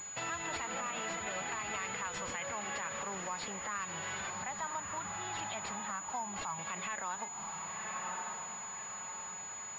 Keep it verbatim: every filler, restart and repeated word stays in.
ภาคภาษาไทยเสนอรายงานข่าวสดสายตรงจากกรุงวอชิงตันประจำวันพุธที่สิบเอ็ดสิงหาคมสองพันห้าร้อยหกสิบ